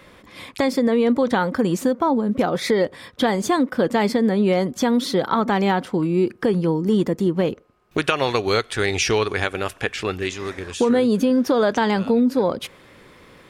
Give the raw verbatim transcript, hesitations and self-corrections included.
但是能源部长克里斯鲍文表示，转向可再生能源将使澳大利亚处于更有利的地位。我们已经做了大量工作，